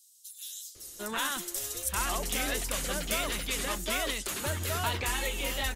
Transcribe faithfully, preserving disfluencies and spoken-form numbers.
Around. Okay, let's go. Let's go. Get it, get it, let's go. I gotta get that.